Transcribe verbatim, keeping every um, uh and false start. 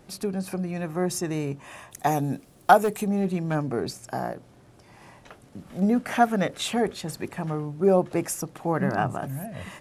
students from the university and other community members. Uh, New Covenant Church has become a real big supporter mm-hmm. of us. Right.